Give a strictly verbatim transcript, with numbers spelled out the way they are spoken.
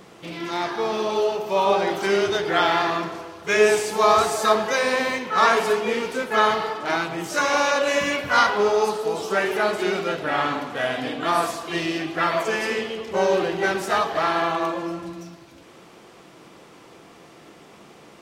Apple falling to the ground. This was something Isaac Newton found, and he said if apples fall straight down to the ground, then it must be gravity pulling them southbound.